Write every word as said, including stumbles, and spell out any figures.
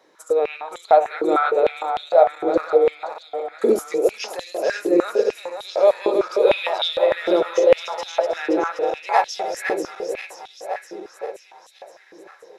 besonders krass gemacht hat, günstigen Umständen ist, ne? Und äh, ja, noch schlecht, negativ ist.